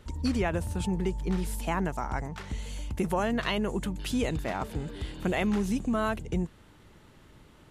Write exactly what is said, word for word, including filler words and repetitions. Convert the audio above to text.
idealistischen Blick in die Ferne wagen. Wir wollen eine Utopie entwerfen von einem Musikmarkt in